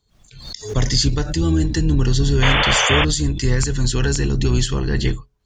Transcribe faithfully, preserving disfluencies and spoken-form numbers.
Participa activamente en numerosos eventos, foros y entidades defensoras del audiovisual gallego.